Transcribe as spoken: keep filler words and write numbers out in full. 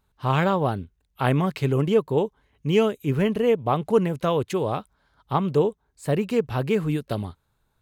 ᱦᱟᱦᱟᱲᱟᱣᱟᱱ ! ᱟᱭᱢᱟ ᱠᱷᱮᱞᱳᱰᱤᱭᱟᱹ ᱠᱚ ᱱᱤᱭᱟᱹ ᱤᱵᱷᱮᱱᱴ ᱨᱮ ᱵᱟᱝ ᱠᱚ ᱱᱮᱣᱛᱟ ᱚᱪᱚᱜᱼᱟ ᱾ ᱟᱢ ᱫᱚ ᱥᱟᱹᱨᱤᱜᱮ ᱵᱷᱟᱜᱮ ᱦᱩᱭᱩᱜ ᱛᱟᱢᱟ !